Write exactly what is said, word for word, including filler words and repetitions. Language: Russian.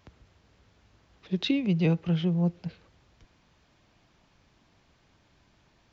включи видео про животных